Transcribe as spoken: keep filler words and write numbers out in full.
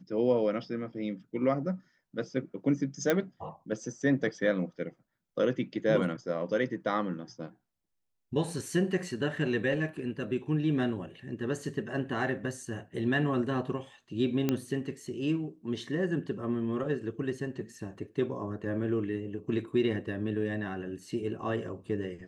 هو هو نفس المفاهيم في كل واحده، بس الكونسيبت ثابت، بس السنتكس هي المختلفه، طريقه الكتابه بص نفسها او طريقه التعامل نفسها. بص السنتكس ده خلي بالك انت بيكون ليه مانوال، انت بس تبقى انت عارف بس المانوال ده هتروح تجيب منه السنتكس ايه، ومش لازم تبقى ميمورايز لكل سنتكس هتكتبه او هتعمله ل- لكل كويري هتعمله يعني على السي ال اي او كده يعني.